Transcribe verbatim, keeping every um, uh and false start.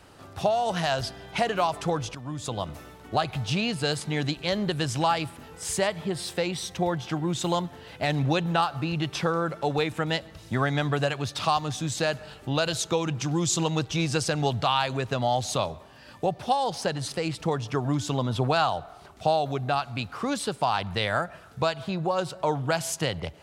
Paul has headed off towards Jerusalem. Like Jesus, near the end of his life, set his face towards Jerusalem and would not be deterred away from it. You remember that it was Thomas who said, "Let us go to Jerusalem with Jesus and we'll die with him also." Well, Paul set his face towards Jerusalem as well. Paul would not be crucified there, but he was arrested.